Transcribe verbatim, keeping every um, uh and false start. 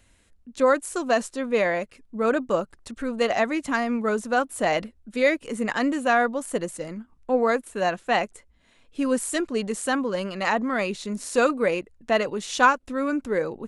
George Sylvester Viereck wrote a book to prove that every time Roosevelt said, "Viereck is an undesirable citizen," or words to that effect, he was simply dissembling an admiration so great that it was shot through and through